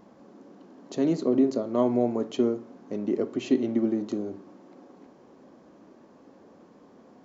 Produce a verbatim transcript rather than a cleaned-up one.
Chinese audiences are now more mature and they appreciate individualism